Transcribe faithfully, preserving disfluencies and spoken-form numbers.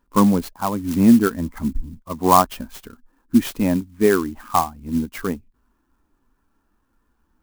firm was Alexander and Company of Rochester, who stand very high in the trade.